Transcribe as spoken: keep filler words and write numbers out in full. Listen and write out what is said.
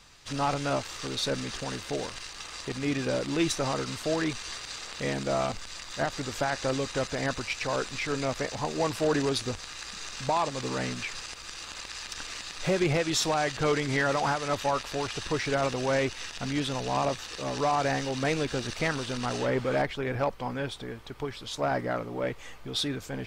It's not enough for the seventy twenty-four. It needed at least one hundred forty, and uh, after the fact I looked up the amperage chart, and sure enough one forty was the bottom of the range. Heavy, heavy slag coating here. I don't have enough arc force to push it out of the way. I'm using a lot of uh, rod angle, mainly because the camera's in my way, but actually it helped on this to, to push the slag out of the way. You'll see the finish